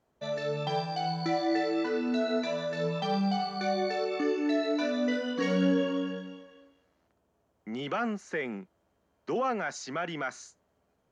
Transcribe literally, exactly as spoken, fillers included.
にばん線、ドアが閉まります。